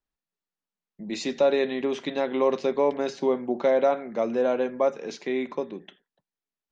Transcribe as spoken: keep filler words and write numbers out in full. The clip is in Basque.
Bisitarien iruzkinak lortzeko mezuen bukaeran galderaren bat eskegiko dut.